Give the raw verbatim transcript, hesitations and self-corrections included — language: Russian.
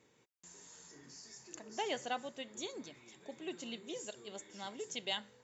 когда я заработаю деньги куплю телевизор и восстановлю тебя